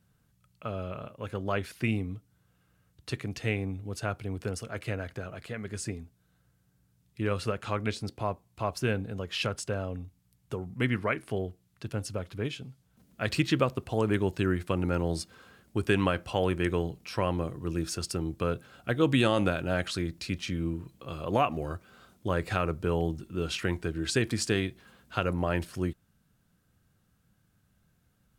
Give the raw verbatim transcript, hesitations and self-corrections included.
uh, like a life theme to contain what's happening within us. Like, I can't act out. I can't make a scene. You know, so that cognition pop pops in and like shuts down the maybe rightful defensive activation. I teach about the polyvagal theory fundamentals within my polyvagal trauma relief system, but I go beyond that and I actually teach you uh, a lot more, like how to build the strength of your safety state, how to mindfully